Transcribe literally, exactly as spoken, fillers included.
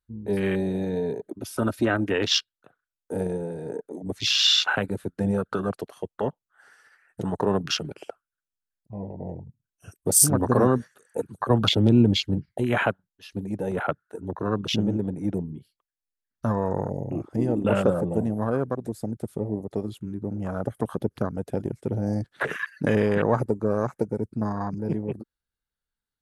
آآ بس أنا في عندي عِشق آآ وما فيش حاجة في الدنيا تقدر تتخطاه، المكرونة بالبشاميل. آه، بس هُم المكرونة ب المكرونة بالبشاميل مش من أي حد، مش من إيد أي حد، المكرونة بالبشاميل إمم. من إيد أمي. آه، هي لا، الأشهر في لا، الدنيا، لا. ما هي برضه صينية الفراخ بالبطاطس من إيد أمي، يعني رُحت لخطيبتي عملتها لي، قُلت لها إيه، آآ واحدة جا واحدة جارتنا عاملة لي برضه